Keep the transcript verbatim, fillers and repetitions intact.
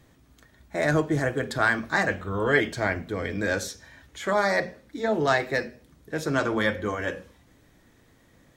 Hey, I hope you had a good time. I had a great time doing this. Try it, you'll like it. There's another way of doing it.